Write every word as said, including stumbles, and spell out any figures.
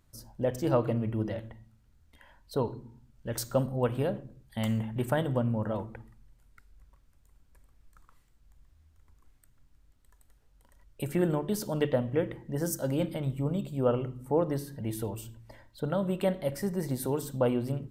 Let's see how can we do that. So let's come over here and define one more route. If you will notice on the template, this is again a unique U R L for this resource. So now we can access this resource by using